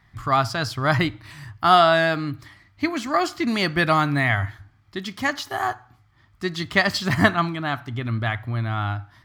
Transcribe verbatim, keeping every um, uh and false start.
process, right? Um, he was roasting me a bit on there. Did you catch that? Did you catch that? I'm going to have to get him back when uh,